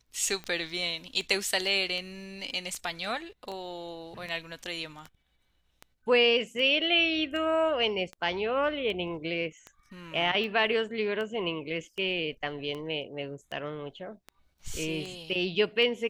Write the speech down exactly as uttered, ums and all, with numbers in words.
Súper bien. ¿Y te gusta leer en, en español o, o en algún otro idioma? Pues he leído en español y en inglés. Eh, Hmm, Hay varios libros en inglés que también me, me gustaron mucho. Este, sí. y yo pensé